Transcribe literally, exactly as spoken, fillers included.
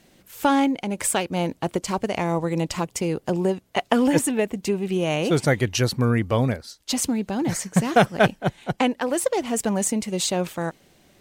fun and excitement. At the top of the hour, we're going to talk to Eliv- Elizabeth Duvivier. So it's like a Just Marie bonus. Just Marie bonus, exactly. And Elizabeth has been listening to the show for